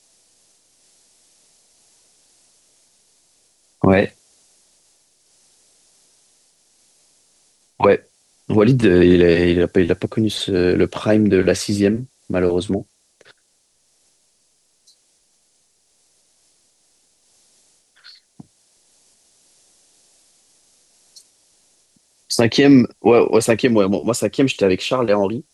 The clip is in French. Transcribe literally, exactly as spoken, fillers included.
Ouais, ouais. Walid, euh, il a, il a pas, il a pas connu ce- le prime de la sixième, malheureusement. Cinquième, ouais, ouais, cinquième, ouais. Moi, moi, cinquième, j'étais avec Charles et Henri.